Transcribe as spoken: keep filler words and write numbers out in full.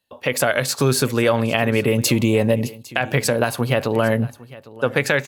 Pixar exclusively only animated in two D, and then at Pixar, that's when he had to learn. So Pixar